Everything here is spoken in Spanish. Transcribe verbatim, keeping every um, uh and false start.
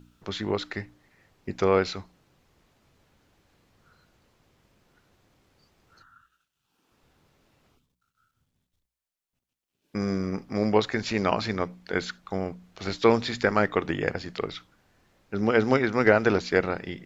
pues y bosque y todo eso. Mm, un bosque en sí no, sino es como, pues es todo un sistema de cordilleras y todo eso. Es muy, es muy, es muy grande la sierra y,